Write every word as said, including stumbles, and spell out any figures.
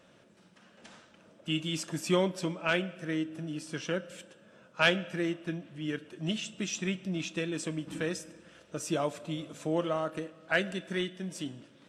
Die Diskussion zum Eintreten ist erschöpft. Eintreten wird nicht bestritten. Ich stelle somit fest, dass Sie auf die Vorlage eingetreten sind.